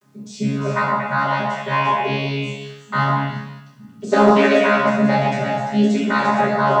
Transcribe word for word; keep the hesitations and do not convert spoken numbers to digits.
To our product that is um, so very important that it is used to kind of